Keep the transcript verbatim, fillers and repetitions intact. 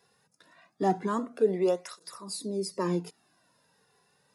La plainte peut lui être transmise par écrit.